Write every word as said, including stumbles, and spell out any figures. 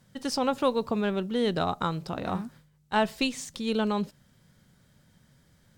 Lite sådana frågor kommer det väl bli idag, antar jag. Mm. Är fisk, gillar någon